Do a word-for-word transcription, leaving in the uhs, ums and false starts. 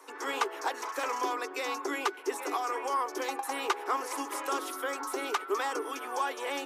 Green, I just cut them off like gangrene. It's the art of war, I'm painting. I'm a superstar, she fainting. No matter who you are, you ain't.